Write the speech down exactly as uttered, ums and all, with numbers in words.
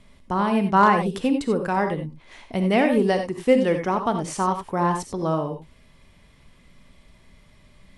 By and by he came to a garden, and there he let the fiddler drop on the soft grass below.